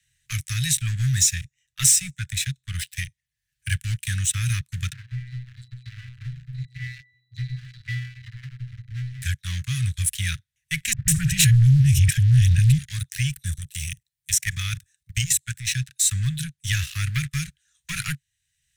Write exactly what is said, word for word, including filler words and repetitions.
अड़तालीस लोगों में से अस्सी प्रतिशत पुरुष थे। रिपोर्ट के अनुसार आपको बता घटनाओं का अनुभव किया। इक्कीस प्रतिशत डूबने की घटनाएं नदी और क्रीक में होती हैं। इसके बाद बीस प्रतिशत समुद्र या हार्बर पर और